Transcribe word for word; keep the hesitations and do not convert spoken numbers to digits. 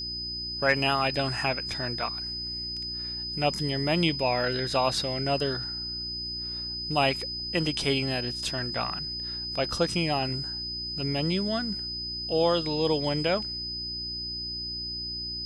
Right now I don't have it turned on. And up in your menu bar there's also another mic indicating that it's turned on. By clicking on the menu one or the little window,